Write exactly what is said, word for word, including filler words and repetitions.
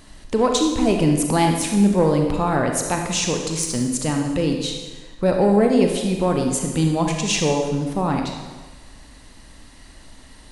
The watching pagans glanced from the brawling pirates back a short distance down the beach, where already a few bodies had been washed ashore from the fight.